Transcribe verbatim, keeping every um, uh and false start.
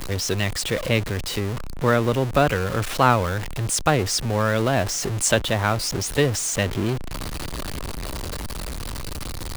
There's an extra egg or two, or a little butter or flour, and spice more or less in such a house as this, said he.